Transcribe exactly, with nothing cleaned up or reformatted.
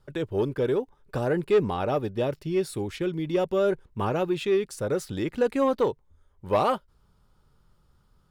માટે ફોન કર્યો કારણ કે મારા વિદ્યાર્થીએ સોશિયલ મીડિયા પર મારા વિશે એક સરસ લેખ લખ્યો હતો. વાહ!